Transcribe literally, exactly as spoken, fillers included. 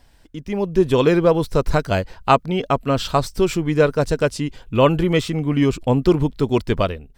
ইতিমধ্যে জলের ব্যবস্থা থাকায়, আপনি আপনার স্বাস্থ্য সুবিধার কাছাকাছি লন্ড্রি মেশিনগুলিও অন্তর্ভুক্ত করতে পারেন।